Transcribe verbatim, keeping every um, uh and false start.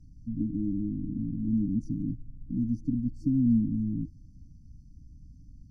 le, le, le distribuzioni